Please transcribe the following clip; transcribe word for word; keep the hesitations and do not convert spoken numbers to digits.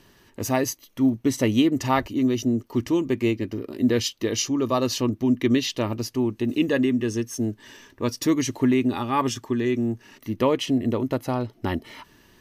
Das heißt, du bist da jeden Tag irgendwelchen Kulturen begegnet. In der, der Schule war das schon bunt gemischt. Da hattest du den Inder neben dir sitzen. Du hattest türkische Kollegen, arabische Kollegen, die Deutschen in der Unterzahl. Nein.